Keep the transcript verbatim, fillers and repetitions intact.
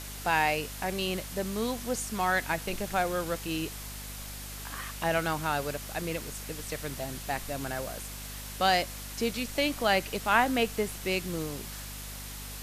by, I mean, the move was smart. I think if I were a rookie, I don't know how I would have, I mean, it was, it was different then, back then when I was. But did you think, like, if I make this big move,